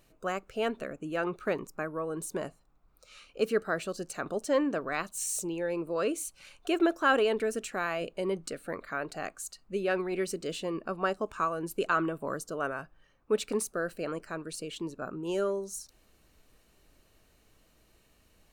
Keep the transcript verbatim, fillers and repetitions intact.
Black Panther, The Young Prince by Roland Smith. If you're partial to Templeton, the rat's sneering voice, give MacLeod Andros a try in a different context, the young reader's edition of Michael Pollan's The Omnivore's Dilemma, which can spur family conversations about meals,